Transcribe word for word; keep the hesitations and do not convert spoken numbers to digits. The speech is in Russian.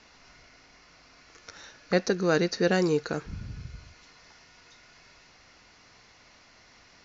это говорит вероника